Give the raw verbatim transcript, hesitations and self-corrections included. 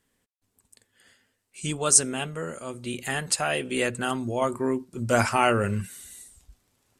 He was a member of the anti-Vietnam War group Bahiran.